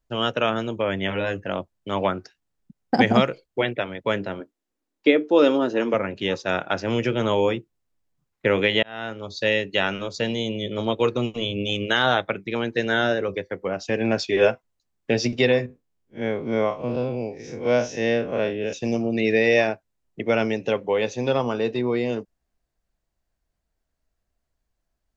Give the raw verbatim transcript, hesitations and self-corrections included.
semana trabajando para venir a hablar del trabajo. No aguanta. Mejor cuéntame, cuéntame. ¿Qué podemos hacer en Barranquilla? O sea, hace mucho que no voy. Creo que ya no sé, ya no sé ni, ni- no me acuerdo ni, ni nada, prácticamente nada de lo que se puede hacer en la ciudad. Entonces, si quieres, eh, me va, eh, va- eh, va a ir haciéndome una idea. Y para mientras voy haciendo la maleta y voy en el